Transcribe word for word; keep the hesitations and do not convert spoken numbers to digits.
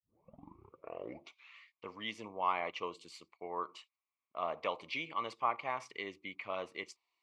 The reason why I chose to support uh, Delta G on this podcast is because it's